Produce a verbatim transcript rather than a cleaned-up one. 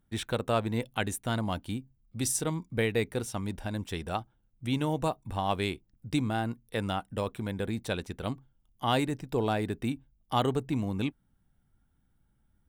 പരിഷ്കർത്താവിനെ അടിസ്ഥാനമാക്കി വിശ്രം ബേഡേക്കർ സംവിധാനം ചെയ്ത വിനോബ ഭാവെ, ദി മാൻ എന്ന ഡോക്യുമെന്ററി ചലച്ചിത്രം ആയിരത്തി തൊള്ളായിരത്തി അറുപത്തിമൂന്നിൽ